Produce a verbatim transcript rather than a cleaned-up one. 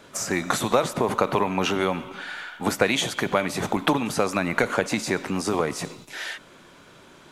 Государство, в котором мы живем, в исторической памяти, в культурном сознании, как хотите это называйте.